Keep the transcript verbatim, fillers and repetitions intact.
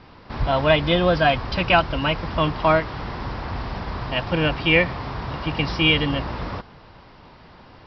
Uh, what I did was I took out the microphone part and I put it up here. If you can see it in the